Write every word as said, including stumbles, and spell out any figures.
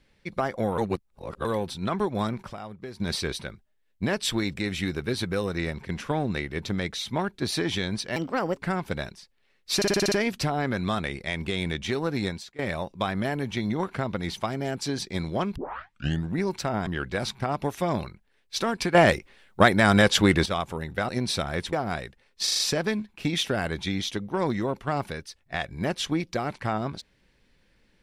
By Oracle with the world's number one cloud business system. NetSuite gives you the visibility and control needed to make smart decisions and grow with confidence. Save time and money and gain agility and scale by managing your company's finances in one in real time, your desktop or phone. Start today. Right now, NetSuite is offering Val Insights Guide, seven key strategies to grow your profits at netsuite dot com.